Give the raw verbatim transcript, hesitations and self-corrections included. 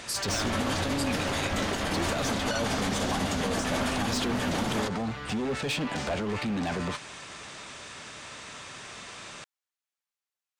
To see twenty twelve brings a line of boats that are faster, more durable, fuel efficient, and better looking than ever before.